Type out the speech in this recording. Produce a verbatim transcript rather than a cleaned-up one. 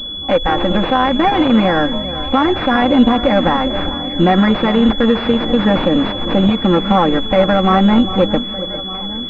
A passenger side vanity mirror, blind side impact airbags, memory settings for the seat's positions so you can recall your favorite alignment with the